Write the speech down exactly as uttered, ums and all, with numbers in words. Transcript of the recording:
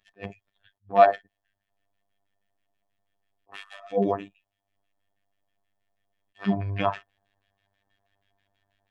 What? Forty. No.